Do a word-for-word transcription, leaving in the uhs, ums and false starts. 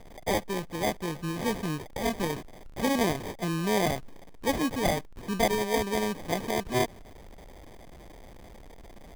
actors, directors, musicians, actors, students, and more. Listen to that Peabody Award-winning special